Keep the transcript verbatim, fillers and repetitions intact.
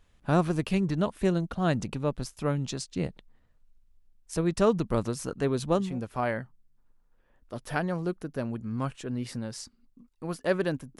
However, the king did not feel inclined to give up his throne just yet. So he told the brothers that there was one watching the fire. D'Artagnan looked at them with much uneasiness. It was evident that